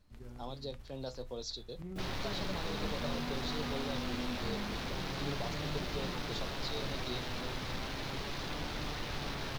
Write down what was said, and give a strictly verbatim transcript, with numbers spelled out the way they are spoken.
আমার যে এক ফ্রেন্ড আছে ফরেস্ট্রিতে, তার সাথে মাঝে মধ্যে কথা হতো। সে বলল আরকি যে এগুলো বাস্তব ক্ষেত্রে সবচেয়ে নাকি